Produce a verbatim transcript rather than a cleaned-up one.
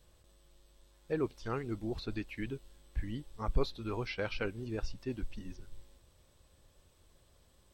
Elle obtient une bourse d'études, puis un poste de recherche à l'université de Pise.